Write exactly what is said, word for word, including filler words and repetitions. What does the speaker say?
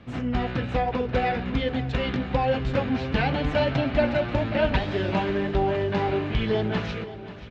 Auf den Zauberberg, wir betreten Feuer zum Sternenzeit und Götterfunkeln. Eingeräume, neue Namen, viele Menschen.